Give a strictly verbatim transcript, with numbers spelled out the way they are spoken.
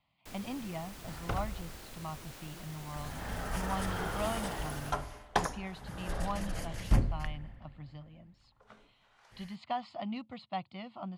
And India, as the largest democracy in the world and one with a growing economy, appears to be one such sign of resilience. To discuss a new perspective on the